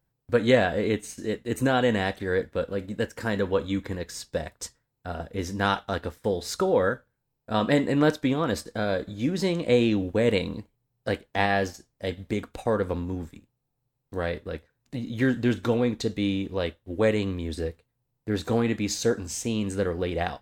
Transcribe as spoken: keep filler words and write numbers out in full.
but yeah, it's it, it's not inaccurate, but like that's kind of what you can expect. Uh, is not like a full score. Um, and and let's be honest, uh, using a wedding like as a big part of a movie, right? Like you're there's going to be like wedding music. There's going to be certain scenes that are laid out.